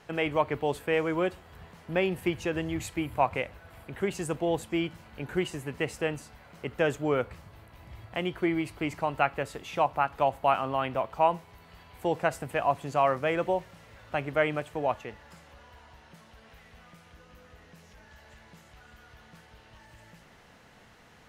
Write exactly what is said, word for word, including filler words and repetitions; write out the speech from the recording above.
Made rocket balls fairway wood. Main feature, the new speed pocket. Increases the ball speed, increases the distance. It does work. Any queries, please contact us at shop at golf buy online dot com. Full custom fit options are available. Thank you very much for watching.